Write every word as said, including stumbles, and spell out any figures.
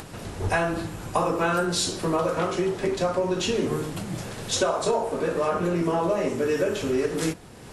And other bands from other countries picked up on the tune. Starts off a bit like Lily Marlene, but eventually it'll be